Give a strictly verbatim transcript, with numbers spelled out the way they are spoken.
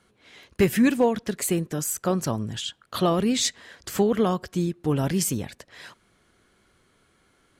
Die Befürworter sehen das ganz anders. Klar ist, die Vorlage die polarisiert.